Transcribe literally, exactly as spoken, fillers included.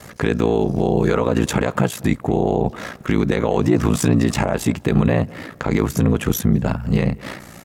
그래도 뭐 여러 가지로 절약할 수도 있고 그리고 내가 어디에 돈 쓰는지 잘 알 수 있기 때문에 가계부 쓰는 거 좋습니다. 예.